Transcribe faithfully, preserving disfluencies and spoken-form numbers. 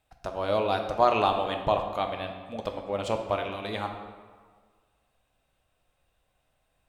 Että voi olla, että Varlamovin palkkaaminen muutaman vuoden sopparilla oli ihan